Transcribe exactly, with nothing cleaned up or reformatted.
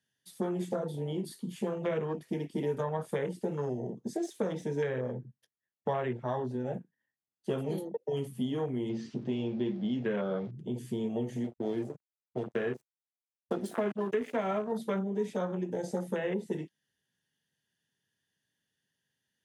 Isso foi nos Estados Unidos que tinha um garoto que ele queria dar uma festa no... Essas festas é party house, né? Que é muito Sim. comum em filmes, que tem bebida, enfim, um monte de coisa que acontece. Só que os pais não deixavam, os pais não deixavam ele dar essa festa, ele